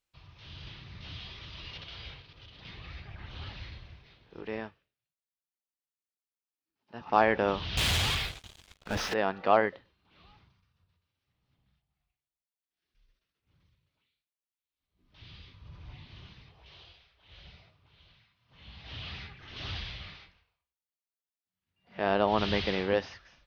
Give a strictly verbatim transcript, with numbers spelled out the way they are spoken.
Oh damn. That fire though. Gotta stay on guard. Yeah, I don't want to make any risks.